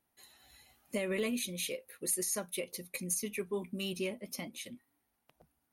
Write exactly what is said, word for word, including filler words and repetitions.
Their relationship was the subject of considerable media attention.